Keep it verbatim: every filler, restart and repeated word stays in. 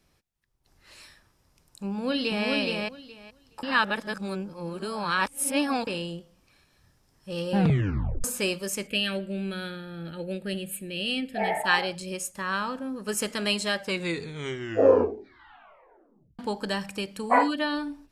Mulher, aberta com ouro, você, você tem alguma, algum conhecimento nessa área de restauro? Você também já teve um pouco da arquitetura?